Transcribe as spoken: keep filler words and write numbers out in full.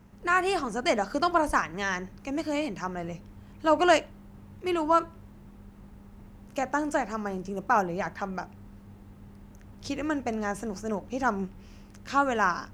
หน้าที่ของสเตทอะคือต้องประสานงานแกไม่เคยเห็นทำอะไรเลยเราก็เลยไม่รู้ว่าแกตั้งใจทำมาจริงๆหรือเปล่าหรืออยากทำแบบคิดว่ามันเป็นงานสนุกๆที่ทำเข้าเวลา